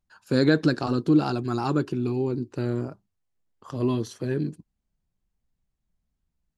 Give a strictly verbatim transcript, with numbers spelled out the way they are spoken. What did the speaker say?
فهي جات لك على طول على ملعبك اللي هو انت. خلاص فاهم.